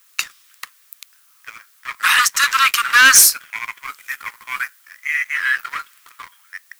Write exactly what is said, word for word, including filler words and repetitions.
بحيث تدرك الناس